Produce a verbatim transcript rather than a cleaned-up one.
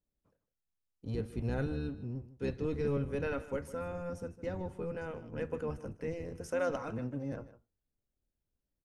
Y al final mm, me tuve que devolver a la fuerza a Santiago. Fue una, una época bastante desagradable en realidad.